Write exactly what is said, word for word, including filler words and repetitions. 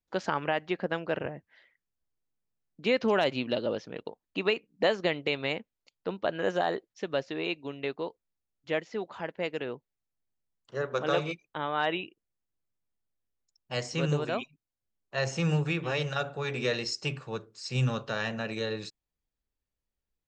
उसका साम्राज्य खत्म कर रहा है। ये थोड़ा अजीब लगा बस मेरे को कि भाई दस घंटे में तुम पंद्रह साल से बसे हुए एक गुंडे को जड़ से उखाड़ फेंक रहे हो। यार बताओ मतलब ये हमारी, ऐसी बताओ मूवी, बताओ। ऐसी मूवी भाई, हम्म। ना कोई रियलिस्टिक हो सीन होता है, ना रियलिस्टिक